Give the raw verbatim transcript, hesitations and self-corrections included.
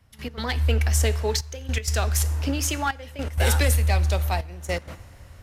people might think are so-called dangerous dogs. Can you see why they think that? It's basically down to dog fighting, isn't it?